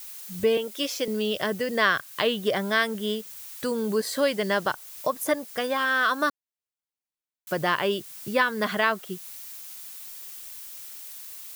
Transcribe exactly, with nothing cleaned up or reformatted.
ꯕꯦꯡꯛꯀꯤ ꯁꯤꯟꯃꯤ ꯑꯗꯨꯅ ꯑꯩꯒꯤ ꯑꯉꯥꯡꯒꯤ ꯇꯨꯡꯕꯨ ꯁꯣꯏꯗꯅꯕ ꯑꯣꯞꯁꯟ ꯀꯌꯥ ꯑꯃ ꯄꯤꯔꯛꯄꯗ ꯑꯩ ꯌꯥꯝꯅ ꯍꯔꯥꯎꯈꯤ꯫